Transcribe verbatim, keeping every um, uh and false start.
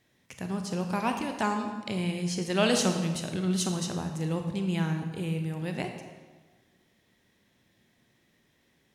קטנות שלא קראתי אותם, שזה לא לשומרים, לא לשומרי שבת, זה לא פנימיה מעורבת.